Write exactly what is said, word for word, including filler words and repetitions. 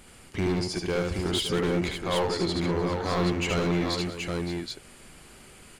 Beans to death for spreading Catholicism in Han Chinese. Chinese.